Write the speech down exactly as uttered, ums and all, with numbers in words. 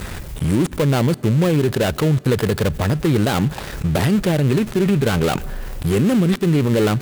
Use பண்ணாம சும்மா இருக்கிற அக்கவுண்ட்ஸ்ல கிடக்கிற பணத்தை எல்லாம் பேங்க்காரங்களே திருடிடுறாங்களாம். என்ன மனுஷங்க இவங்கெல்லாம்?